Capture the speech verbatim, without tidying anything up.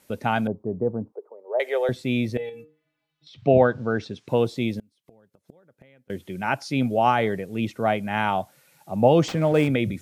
the time that the difference between regular season sport versus postseason sport. The Florida Panthers do not seem wired, at least right now, emotionally, maybe